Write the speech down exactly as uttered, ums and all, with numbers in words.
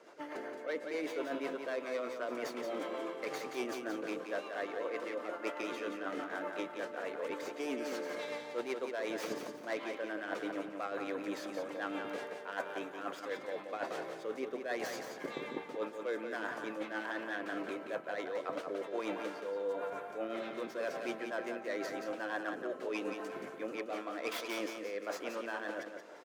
Alright guys, so nandito tayo ngayon sa mismong exchange ng GateGuard I O. Ito yung application ng uh, GateGuard I O exchange. So dito guys, makikita na natin yung value mismo ng ating Hamster Kombat. So dito guys, confirm na, inunahan na ng GateGuard I O ang kucoin. So kung dun sa last video natin guys, inunahan ng kucoin yung ibang mga exchange, eh, mas inunahan na